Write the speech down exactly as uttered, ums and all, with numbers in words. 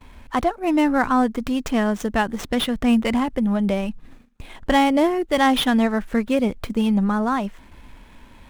I don't remember all of the details about the special thing that happened one day, but I know that I shall never forget it to the end of my life.